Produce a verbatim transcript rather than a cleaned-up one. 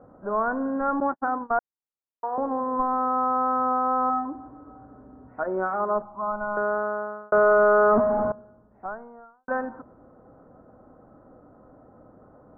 أن محمد رسول الله. حي على الصلاة. حي على الفلاح.